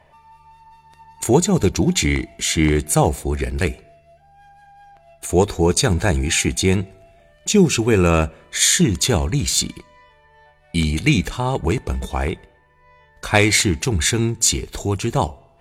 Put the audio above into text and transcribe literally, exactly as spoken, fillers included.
佛教的主旨是造福人类，佛陀降诞于世间，就是为了示教利喜，以利他为本怀，开示众生解脱之道，